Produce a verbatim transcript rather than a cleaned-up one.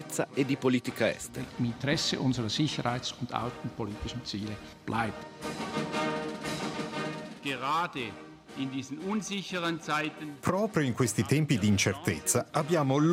e di politica estera. Im Interesse unserer sicherheits- und außenpolitischen Ziele bleibt. Gerade in diesen unsicheren Zeiten. Proprio in questi tempi di incertezza abbiamo